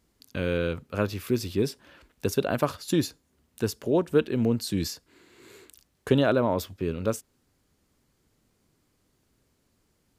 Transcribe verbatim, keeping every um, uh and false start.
äh, relativ flüssig ist, das wird einfach süß. Das Brot wird im Mund süß. Könnt ihr alle mal ausprobieren. Und das